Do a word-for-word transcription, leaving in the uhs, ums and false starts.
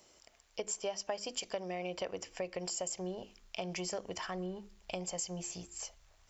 It's their spicy chicken marinated with fragrant sesame and drizzled with honey and sesame seeds.